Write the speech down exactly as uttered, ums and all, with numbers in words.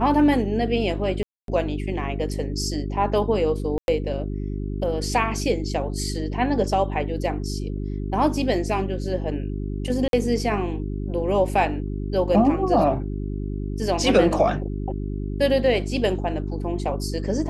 然后他们那边也会，就不管你去哪一个城市，它都会有所谓的呃沙县小吃，它那个招牌就这样写，然后基本上就是很就是类似像卤肉饭、肉羹汤这种、哦、这种基本款，对对对，基本款的普通小吃，可是它